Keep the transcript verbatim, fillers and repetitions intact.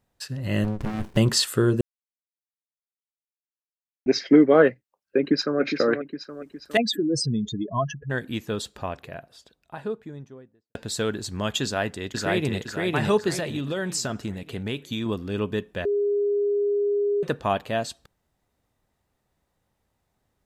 And uh, thanks for the. This flew by. Thank you so much, Shari. Thank you so much. Thanks for listening to the Entrepreneur Ethos podcast. I hope you enjoyed this episode as much as I did. As I did. It, it, My hope it, is that you learned something that can make you a little bit better. The podcast.